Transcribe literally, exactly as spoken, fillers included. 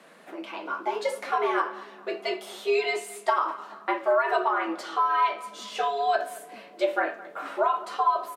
from Kmart. They just come out with the cutest stuff. I'm forever buying tights, shorts, different crop tops.